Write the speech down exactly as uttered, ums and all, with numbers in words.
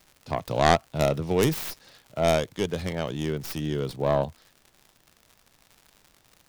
talked a lot. Uh, The Voice, uh, good to hang out with you and see you as well.